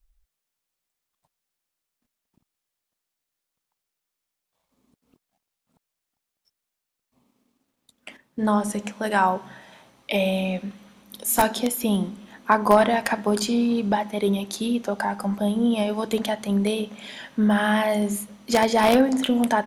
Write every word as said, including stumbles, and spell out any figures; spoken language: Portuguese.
Nossa, que legal. É, Só que assim, agora acabou de baterem aqui, tocar a campainha, eu vou ter que atender, mas já já eu entro em contato